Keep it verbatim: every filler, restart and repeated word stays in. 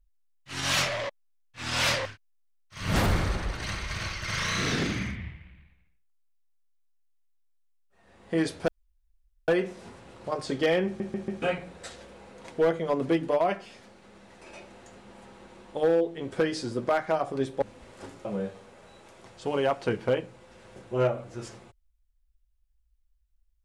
Here's Pete once again, working on the big bike, all in pieces, the back half of this bike. Somewhere. So what are you up to, Pete? Well, just